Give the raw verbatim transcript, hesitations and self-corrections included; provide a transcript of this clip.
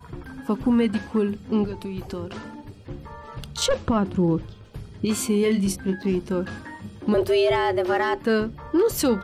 făcu medicul îngătuitor. Ce patru ochi? Zise el disprețuitor. Mântuirea adevărată nu se